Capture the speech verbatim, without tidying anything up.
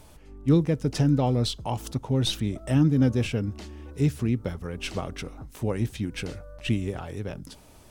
you'll get the ten dollars off the course fee and, in addition, a free beverage voucher for a future G A I event.